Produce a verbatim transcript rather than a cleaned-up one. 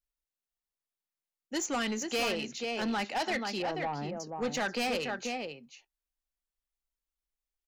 This line is, this gauge, line is gauge, unlike other unlike T O other lines, T O lines, which are gauge. Which are gauge.